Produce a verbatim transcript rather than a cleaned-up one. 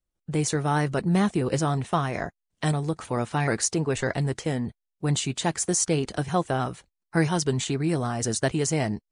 They survive, but Matthew is on fire. Anna looks for a fire extinguisher and the tin. When she checks the state of health of her husband, she realizes that he is in